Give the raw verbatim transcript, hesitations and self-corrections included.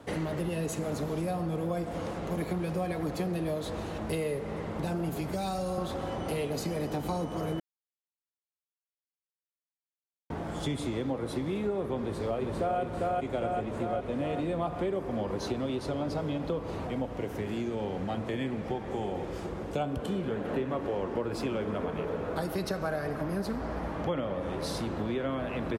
En materia de ciberseguridad, donde Uruguay, por ejemplo, toda la cuestión de los eh, damnificados, eh, los ciberestafados por el... Sí, sí, hemos recibido, dónde se va a ir, qué características va a tener y demás, pero como recién hoy es el lanzamiento, hemos preferido mantener un poco tranquilo el tema, por, por decirlo de alguna manera. ¿Hay fecha para el comienzo? Bueno, si pudiera empezar...